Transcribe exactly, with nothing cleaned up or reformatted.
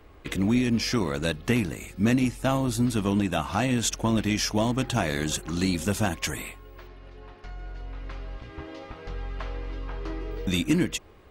Can we ensure that daily many thousands of only the highest quality Schwalbe tires leave the factory? The inner